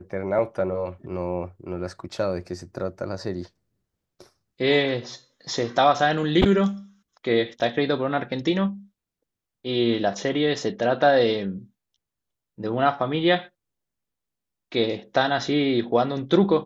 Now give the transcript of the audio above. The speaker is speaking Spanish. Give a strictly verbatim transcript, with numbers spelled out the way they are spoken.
Eternauta, no, no, no la he escuchado. ¿De qué se trata la serie? Es, se está basada en un libro que está escrito por un argentino y la serie se trata de, de una familia que están así jugando un truco